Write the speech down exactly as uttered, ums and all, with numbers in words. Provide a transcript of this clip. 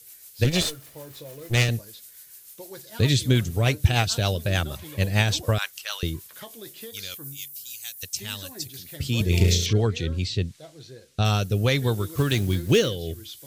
They just, parts all over man, the place. But they just moved right past Alabama and asked Brian Kelly, you know, if he had the talent to compete against Georgia. And he said, uh, the way we're recruiting, we will.